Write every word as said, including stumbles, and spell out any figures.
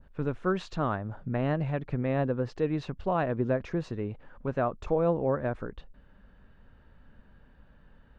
For the first time, man had command of a steady supply of electricity without toil or effort.